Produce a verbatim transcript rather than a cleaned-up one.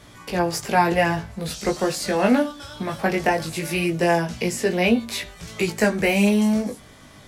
que a Austrália nos proporciona, uma qualidade de vida excelente e também